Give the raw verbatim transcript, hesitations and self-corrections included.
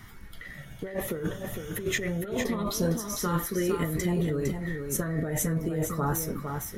Redford, featuring Will Thompson's Softly and Tenderly, sung by Cynthia Classen.